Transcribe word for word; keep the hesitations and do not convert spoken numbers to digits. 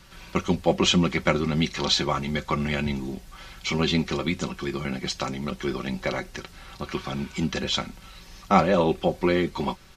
perquè un poble sembla que perd una mica la seva ànima quan no hi ha ningú. Són la gent que l'habiten el que li donen aquesta ànima, el que li donen caràcter, el que el fan interessant. Ara, el poble com a